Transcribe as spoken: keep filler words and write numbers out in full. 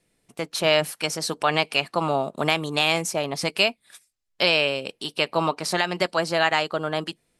este chef que se supone que es como una eminencia y no sé qué, eh, y que como que solamente puedes llegar ahí con una invitación